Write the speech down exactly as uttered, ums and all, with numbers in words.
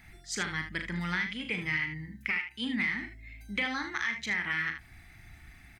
Selamat bertemu lagi dengan Kak Ina dalam acara